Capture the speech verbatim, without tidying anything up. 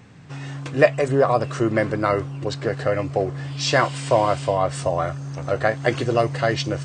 Let every other crew member know what's occurring on board. Shout fire, fire, fire. Okay, and give the location of